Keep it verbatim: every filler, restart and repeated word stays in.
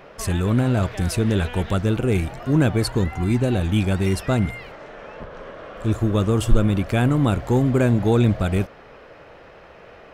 Barcelona la obtención de la Copa del Rey una vez concluida la Liga de España. El jugador sudamericano marcó un gran gol en pared